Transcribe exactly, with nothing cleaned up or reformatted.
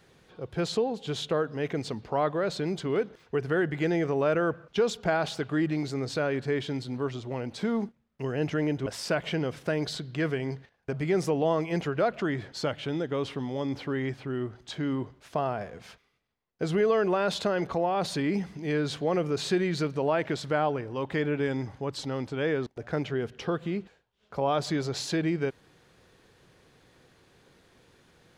epistle, just start making some progress into it. We're at the very beginning of the letter, just past the greetings and the salutations in verses one and two. We're entering into a section of thanksgiving that begins the long introductory section that goes from one three through two five. As we learned last time, Colossae is one of the cities of the Lycus Valley, located in what's known today as the country of Turkey. Colossae is a city that